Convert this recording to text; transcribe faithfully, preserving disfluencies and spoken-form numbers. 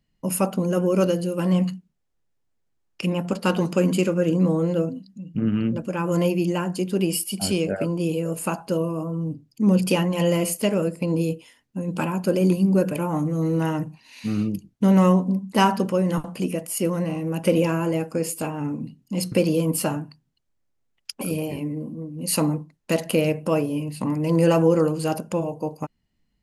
Ho fatto un lavoro da giovane che mi ha portato un po' in giro per il mondo. Mhm. Lavoravo nei villaggi Ah, turistici e certo. quindi ho fatto mm, molti anni all'estero e quindi ho imparato le lingue, però non, Mhm. non ho dato poi un'applicazione materiale a questa esperienza. E, Capito. mm, insomma, perché poi insomma, nel mio lavoro l'ho usata poco qua.